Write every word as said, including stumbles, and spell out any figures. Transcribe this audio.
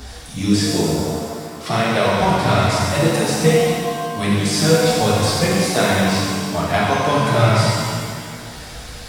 Useful. Find our podcast editor's take when you search for the Space Times on Apple Podcasts.